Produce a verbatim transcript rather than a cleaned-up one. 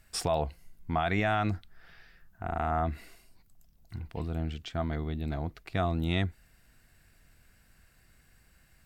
poslal Marián a pozriem, že či máme uvedené odkiaľ, nie.